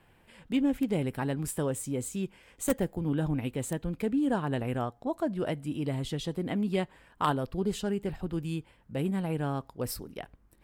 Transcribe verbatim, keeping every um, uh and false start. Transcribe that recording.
بما في ذلك على المستوى السياسي ستكون له انعكاسات كبيرة على العراق، وقد يؤدي إلى هشاشة أمنية على طول الشريط الحدودي بين العراق وسوريا.